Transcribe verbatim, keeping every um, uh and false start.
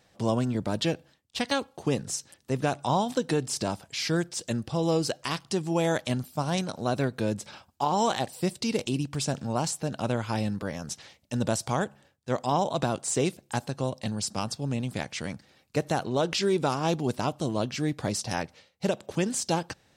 Blowing your budget? Check out Quince. They've got all the good stuff, shirts and polos, activewear, and fine leather goods, all at fifty to eighty percent less than other high-end brands. And the best part? They're all about safe, ethical, and responsible manufacturing. Get that luxury vibe without the luxury price tag. Hit up quince dot com.